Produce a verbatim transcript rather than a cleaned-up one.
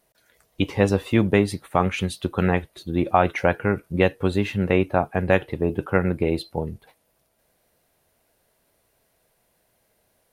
It has a few basic functions to connect to the eye tracker, get position data, and activate the current gaze point.